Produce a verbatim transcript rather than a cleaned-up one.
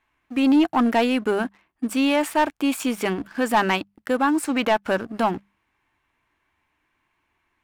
बेनि अनगायैबो G S R T सीजों होजानाय गोबां सुबिदाफोर दं।